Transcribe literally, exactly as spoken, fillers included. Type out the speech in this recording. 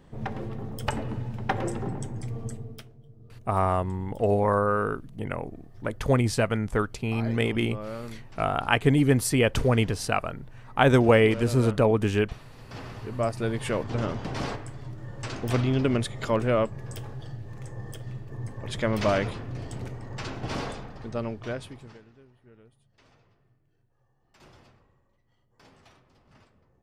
Um, or, you know, like twenty-seven thirteen maybe. Uh, I can even see a twenty to seven. Either way, this is a double digit. Det er bare slet ikke sjovt, det her. Hvorfor ligner det, man skal kravle herop? Og det skal man bare ikke. Men der er nogle glas, vi kan vælge.